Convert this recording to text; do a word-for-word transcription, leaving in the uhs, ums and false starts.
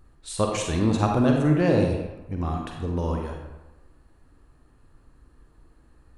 "Such things happen every day," remarked the lawyer.